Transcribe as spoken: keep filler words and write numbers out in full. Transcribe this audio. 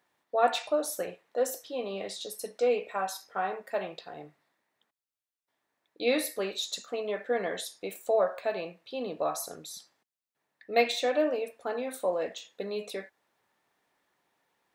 Watch closely. This peony is just a day past prime cutting time. Use bleach to clean your pruners before cutting peony blossoms. Make sure to leave plenty of foliage beneath your